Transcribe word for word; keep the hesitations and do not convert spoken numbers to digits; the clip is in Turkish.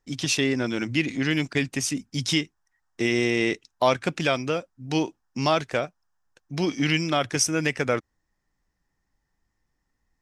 iki şeye inanıyorum. Bir, ürünün kalitesi. İki, ee, arka planda bu marka bu ürünün arkasında ne kadar